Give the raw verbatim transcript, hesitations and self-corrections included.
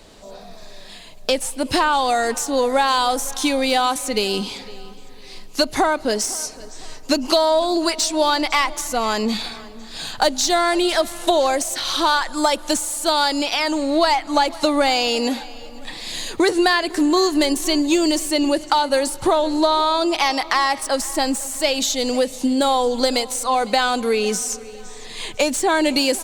It's the power to arouse curiosity, the purpose, the goal which one acts on. A journey of force, hot like the sun and wet like the rain. Rhythmic movements in unison with others prolong an act of sensation with no limits or boundaries. Eternity is